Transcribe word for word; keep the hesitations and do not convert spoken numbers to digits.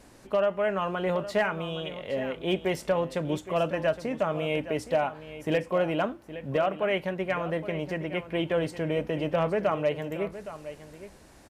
করার পরে নরমালি হচ্ছে আমি এই পেজটা হচ্ছে বুস্ট করাতে যাচ্ছি, তো আমি এই পেজটা সিলেক্ট করে দিলাম। দেওয়ার পরে এখান থেকে আমাদেরকে নিচের দিকে ক্রিয়েটর স্টুডিওতে যেতে হবে, তো আমরা এখান থেকে